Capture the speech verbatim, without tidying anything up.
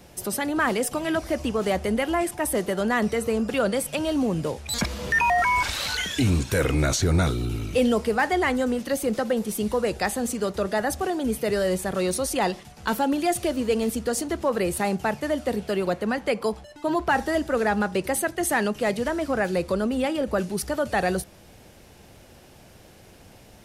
estos animales con el objetivo de atender la escasez de donantes de embriones en el mundo. Internacional. En lo que va del año, mil trescientas veinticinco becas han sido otorgadas por el Ministerio de Desarrollo Social a familias que viven en situación de pobreza en parte del territorio guatemalteco como parte del programa Becas Artesano, que ayuda a mejorar la economía y el cual busca dotar a los